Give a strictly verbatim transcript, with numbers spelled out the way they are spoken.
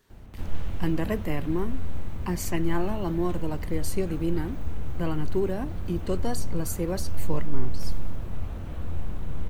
En darrer terme, assenyala l'amor de la creació divina, de la natura i totes les seves formes.